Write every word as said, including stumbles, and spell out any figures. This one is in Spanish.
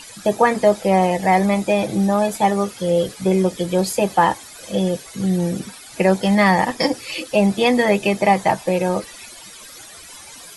Te cuento que realmente no es algo que de lo que yo sepa, eh, creo que nada. Entiendo de qué trata, pero